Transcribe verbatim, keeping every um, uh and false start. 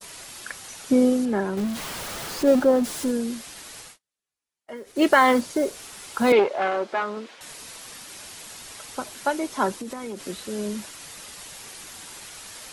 西南四个字，呃，一般是可以呃当放放点炒鸡蛋，也不是。